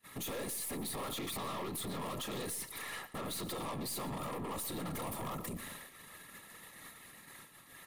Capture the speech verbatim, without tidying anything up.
čo jesť, tak by som radšej išla na ulicu, nemala čo jesť, namiesto toho, aby som robila studené telefonáty.